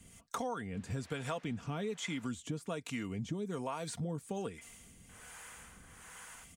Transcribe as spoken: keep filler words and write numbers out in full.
Corient has been helping high achievers just like you enjoy their lives more fully.